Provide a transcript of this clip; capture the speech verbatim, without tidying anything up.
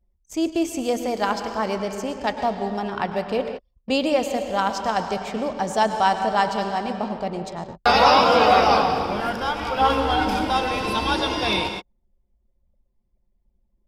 సిపిసిఎస్ఐ రాష్ట్ర కార్యదర్శి కట్టా Bhumana advocate, BDSF రాష్ట్ర అధ్యక్షులు ఆజాద్ భారత రాజ్యాంగాన్ని బహుకరించారు.